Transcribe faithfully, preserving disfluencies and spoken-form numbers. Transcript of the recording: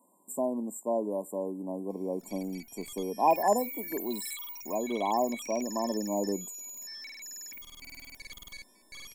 Same in Australia, so, you know, you've got to be eighteen to see it. I, I don't think it was rated R in Australia. It might have been rated